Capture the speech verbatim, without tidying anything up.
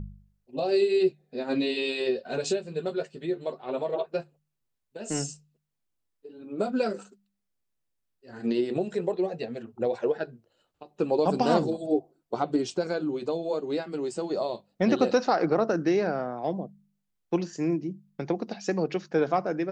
والله يعني انا شايف ان المبلغ كبير مر... على مره واحده. مم. بس المبلغ يعني ممكن برضو الواحد يعمله لو الواحد حط الموضوع في طبعا. دماغه وحب يشتغل ويدور ويعمل ويسوي اه انت كنت هيلاقي. تدفع ايجارات قد ايه يا عمر طول السنين دي؟ ما انت ممكن تحسبها وتشوف انت دفعت قد ايه.